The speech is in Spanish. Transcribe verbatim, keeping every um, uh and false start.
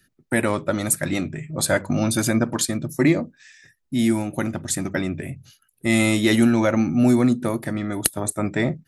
pero también es caliente, o sea, como un sesenta por ciento frío y un cuarenta por ciento caliente. Eh, y hay un lugar muy bonito que a mí me gusta bastante,